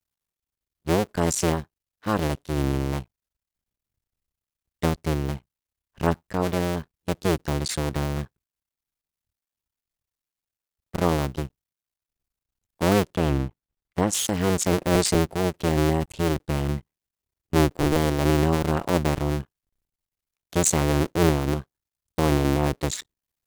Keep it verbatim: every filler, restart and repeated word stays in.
Julkaisija Harlekiinille. Dotille rakkaudella ja kiitollisuudella. Prologi. Oikein, tässähän sen öisin kulkien näet hilpeen, niin kujeilleni nauraa Oberon. Kesäyön unelma, toinen näytös,